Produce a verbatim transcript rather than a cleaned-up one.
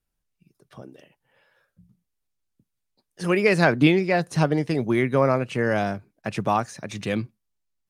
Get the pun there. So what do you guys have? Do you guys have anything weird going on at your uh, at your box, at your gym?